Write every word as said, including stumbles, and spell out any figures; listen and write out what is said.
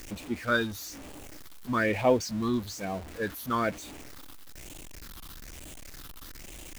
because my house moves now. It's not